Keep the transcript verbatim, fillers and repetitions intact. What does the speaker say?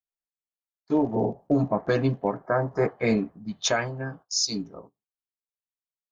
Tuvo un papel importante en "The China Syndrome".